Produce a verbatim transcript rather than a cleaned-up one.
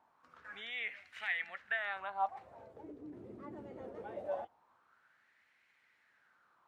นี่ไข่มดแดงนะครับ